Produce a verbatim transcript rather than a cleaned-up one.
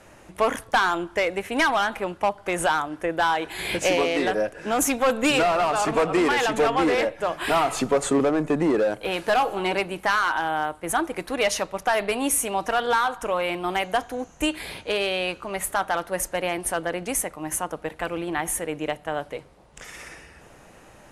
importante, definiamola anche un po' pesante, dai. Non si eh, può dire. La, non si può dire. No, no, no si può dire, si può dire. Detto. No, si può assolutamente dire. Eh, però un'eredità uh, pesante che tu riesci a portare benissimo, tra l'altro, e non è da tutti. E com'è stata la tua esperienza da regista e com'è stato per Carolina essere diretta da te?